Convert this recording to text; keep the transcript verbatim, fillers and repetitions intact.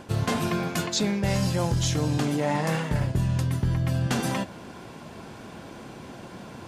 竟没有出演。